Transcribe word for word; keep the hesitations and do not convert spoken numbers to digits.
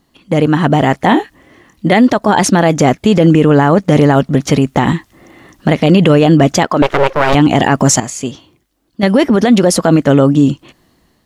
dari Mahabharata, dan tokoh Asmara Jati dan Biru Laut dari Laut Bercerita. Mereka ini doyan baca komik-komik wayang R A Kosasih. Nah, gue kebetulan juga suka mitologi.